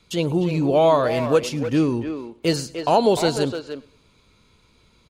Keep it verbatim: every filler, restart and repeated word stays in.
who you are and what you do is almost as important